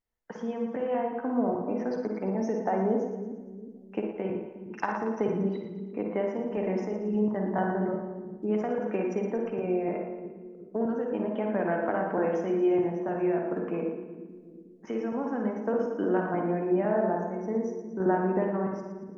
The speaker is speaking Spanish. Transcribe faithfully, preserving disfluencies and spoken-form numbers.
Siempre hay como esos pequeños detalles que te hacen seguir, que te hacen querer seguir intentándolo, y es a los que siento que uno se tiene que aferrar para poder seguir en esta vida, porque si somos honestos, la mayoría de las veces la vida no es